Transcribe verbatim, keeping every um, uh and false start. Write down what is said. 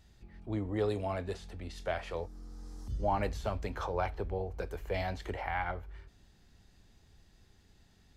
We really wanted this to be special, wanted something collectible that the fans could have.